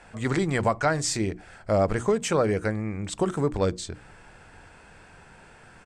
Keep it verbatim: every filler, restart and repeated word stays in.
Объявление вакансии. Приходит человек, сколько вы платите?